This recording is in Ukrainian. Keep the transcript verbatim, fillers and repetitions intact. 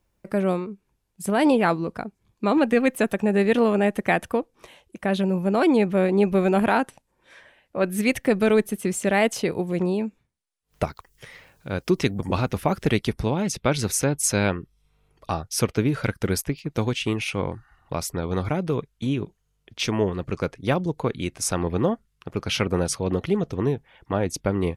Я кажу, зелені яблука. Мама дивиться так недовірливо на етикетку і каже, ну вино ніби, ніби виноград. От звідки беруться ці всі речі у вині? Так. Тут якби багато факторів, які впливають. Перш за все, це а, сортові характеристики того чи іншого, власне, винограду. І чому, наприклад, яблуко і те саме вино, наприклад, шардоне з холодного клімату, вони мають певні